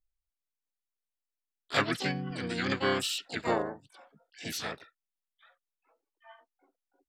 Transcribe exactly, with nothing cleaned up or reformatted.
Everything in the universe evolved, he said.